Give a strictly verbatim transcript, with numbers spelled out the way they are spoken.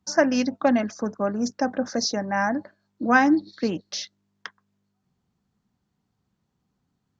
salir con el futbolista profesional Wayne Bridge.